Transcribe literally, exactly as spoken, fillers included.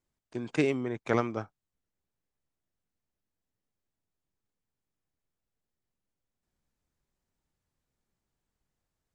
تنتقم من الكلام ده.